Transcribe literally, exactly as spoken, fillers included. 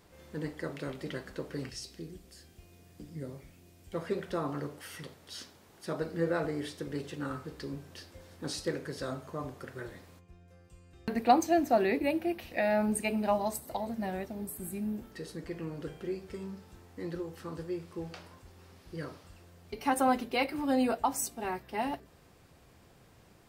En ik heb daar direct op ingespeeld. Ja, dat ging tamelijk vlot. Ze hebben het me wel eerst een beetje aangetoond. En stilletjes aan kwam ik er wel in. De klanten vinden het wel leuk, denk ik. Um, ze kijken er alvast altijd naar uit om ons te zien. Het is een keer een onderbreking in de loop van de week ook. Ja. Ik ga dan een keer kijken voor een nieuwe afspraak. Hè.